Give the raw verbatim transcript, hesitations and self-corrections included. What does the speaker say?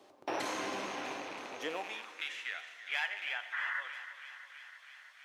जनूबी एशिया ग्यारह रियासतों और